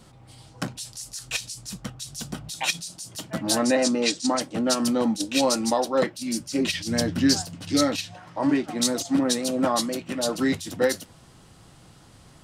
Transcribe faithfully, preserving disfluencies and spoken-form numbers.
My name is Mike and I'm number one. My reputation has just begun. I'm making this money and I'm making it rich, baby.